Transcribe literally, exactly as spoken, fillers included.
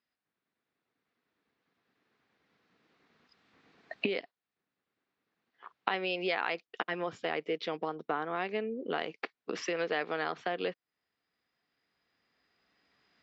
Yeah. I mean, yeah, I I must say I did jump on the bandwagon, like, as soon as everyone else started lis